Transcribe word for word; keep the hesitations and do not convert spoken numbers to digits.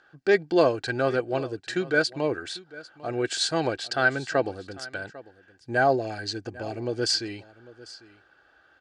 Big blow to know that one of the two best motors, on which so much time and trouble had been spent, now lies at the bottom of the sea.